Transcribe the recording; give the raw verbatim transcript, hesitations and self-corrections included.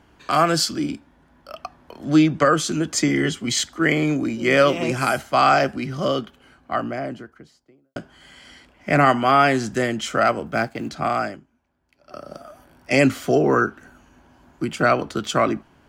honestly, we burst into tears. We screamed, we yelled, yes. we high-fived, we hugged our manager, Christina. And our minds then traveled back in time uh, and forward. We traveled to Charlie